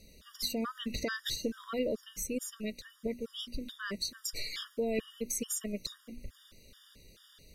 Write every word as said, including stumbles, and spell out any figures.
strong interaction all overseas method but weak interactions for its method.